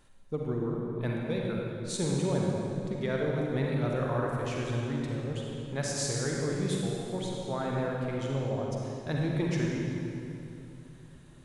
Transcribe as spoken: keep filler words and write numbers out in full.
The brewer and the baker soon join them, together with many other artificers and retailers, necessary or useful for supplying their occasional wants, and who contribute